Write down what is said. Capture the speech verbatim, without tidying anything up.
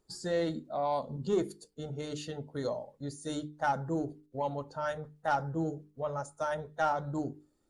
say uh, gift in Haitian Creole. You say cadeau one more time, cadeau one last time, cadeau.